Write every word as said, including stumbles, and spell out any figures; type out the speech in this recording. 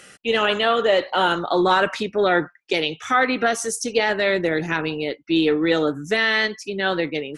you know, I know that um, a lot of people are getting party buses together. They're having it be a real event. You know, they're getting